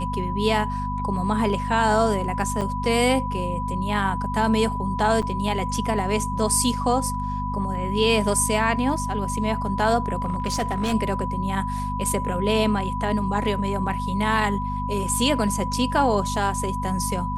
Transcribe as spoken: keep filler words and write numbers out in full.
que vivía como más alejado de la casa de ustedes, que tenía, que estaba medio juntado y tenía la chica a la vez dos hijos, como de diez, doce años, algo así me habías contado, pero como que ella también creo que tenía ese problema y estaba en un barrio medio marginal. Eh, ¿Sigue con esa chica o ya se distanció?